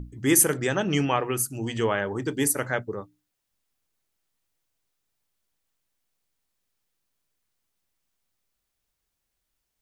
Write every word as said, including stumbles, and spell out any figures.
Base रख दिया ना, न्यू मार्वल्स मूवी जो आया वही तो बेस रखा है पूरा।